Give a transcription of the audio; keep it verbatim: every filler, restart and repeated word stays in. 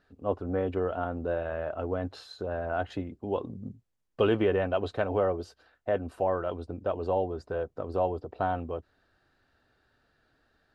nothing major, and uh, I went uh, actually well Bolivia then. That was kind of where I was heading for. That was the, that was always the that was always the plan, but